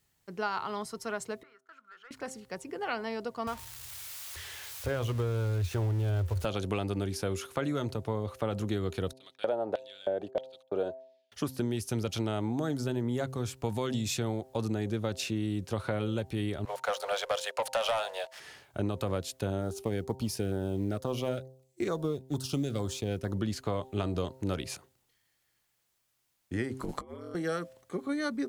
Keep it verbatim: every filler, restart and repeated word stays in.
Dla Alonso coraz lepiej, jest też wyżej w klasyfikacji generalnej od Ocona. To ja, żeby się nie powtarzać, bo Lando Norrisa już chwaliłem, to pochwalę drugiego kierowcę McLarena, Daniela Ricciardo, który szóstym miejscem zaczyna moim zdaniem jakoś powoli się odnajdywać i trochę lepiej, albo w każdym razie bardziej powtarzalnie notować te swoje popisy na torze i oby utrzymywał się tak blisko Lando Norrisa. Jejku, kogo ja, kogo ja